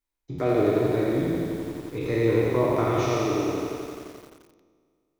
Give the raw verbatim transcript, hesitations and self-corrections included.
qui parle de la compagnie et quel est le port Paris-Charles de Gaulle.